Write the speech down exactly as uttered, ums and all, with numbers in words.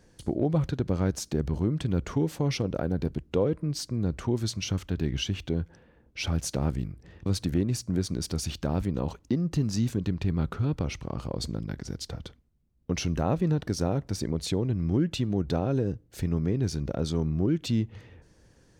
beobachtete bereits der berühmte Naturforscher und einer der bedeutendsten Naturwissenschaftler der Geschichte, Charles Darwin. Was die wenigsten wissen, ist, dass sich Darwin auch intensiv mit dem Thema Körpersprache auseinandergesetzt hat. Und schon Darwin hat gesagt, dass Emotionen multimodale Phänomene sind, also multi